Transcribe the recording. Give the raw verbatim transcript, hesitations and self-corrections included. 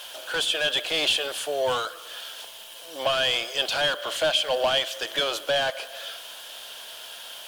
Christian education for my entire professional life that goes back